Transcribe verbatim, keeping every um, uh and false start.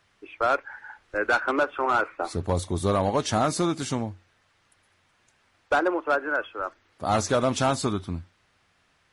کشور. در خدمت شما هستم. سپاسگزارم. آقا چند سالته شما؟ بله متوجه نشدم. عرض کردم چند سالتونه؟